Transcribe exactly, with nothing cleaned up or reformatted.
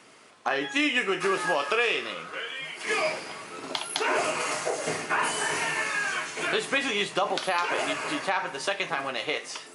I think you could use more training. This basically just double tap it. You, you tap it the second time when it hits.